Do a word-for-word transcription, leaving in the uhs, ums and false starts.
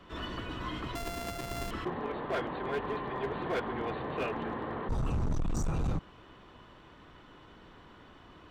Вы спамите мои действия, не вызывает у него ассоциации.